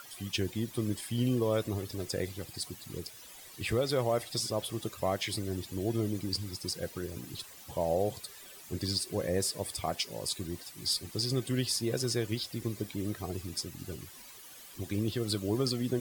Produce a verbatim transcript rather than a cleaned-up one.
Feature gibt, und mit vielen Leuten habe ich dann tatsächlich auch diskutiert. Ich höre sehr häufig, dass das absoluter Quatsch ist und ja nicht notwendig ist und dass das Apple ja nicht braucht und dieses O S auf Touch ausgelegt ist. Und das ist natürlich sehr, sehr, sehr richtig, und dagegen kann ich nichts erwidern. Wogegen ich aber sehr wohl was erwidern